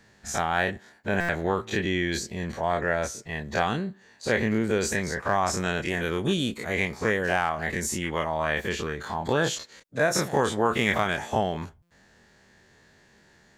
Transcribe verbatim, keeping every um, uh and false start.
side. Then I have work to do's in progress and done. So I can move those things across, and then at the end of the week, I can clear it out and I can see what all I officially accomplished. That's, of course, working if I'm at home.